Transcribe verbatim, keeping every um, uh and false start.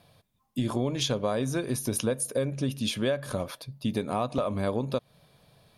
Ironischerweise ist es letztendlich die Schwerkraft, die den Adler am Herunterfallen